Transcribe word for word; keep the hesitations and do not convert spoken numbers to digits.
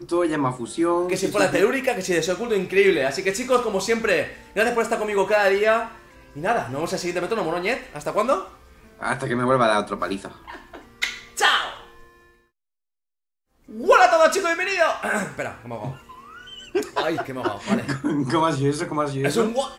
llama fusión, que si fuera telúrica, que si deseo oculto, increíble. Así que chicos, como siempre, gracias por estar conmigo cada día. Y nada, nos vemos en el siguiente método, Moroñet. ¿Hasta cuándo? Hasta que me vuelva a dar otra paliza. ¡Chao! ¡Hola a todos, chicos! ¡Bienvenidos! Espera, que me he ahogado. Ay, que me he ahogado, vale. ¿Cómo ha sido eso? ¿Cómo ha sido eso? Es un...